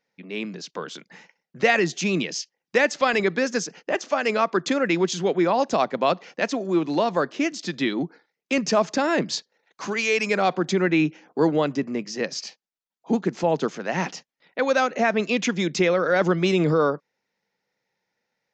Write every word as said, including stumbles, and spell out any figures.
You name this person. That is genius. That's finding a business. That's finding opportunity, which is what we all talk about. That's what we would love our kids to do in tough times. Creating an opportunity where one didn't exist. Who could falter for that? And without having interviewed Taylor or ever meeting her